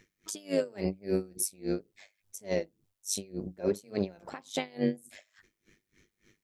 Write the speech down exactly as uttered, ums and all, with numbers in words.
to and who to to to go to when you have questions.